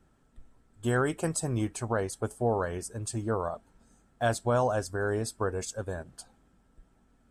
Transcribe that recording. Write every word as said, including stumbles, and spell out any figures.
Gary continued to race with forays into Europe, as well as various British event.